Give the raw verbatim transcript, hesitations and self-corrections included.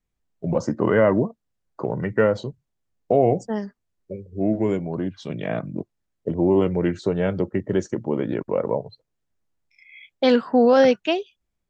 Un vasito de agua, como en mi caso, o Sí. un jugo de morir soñando. El jugo de morir soñando, ¿qué crees que puede llevar? Vamos. ¿El jugo de qué?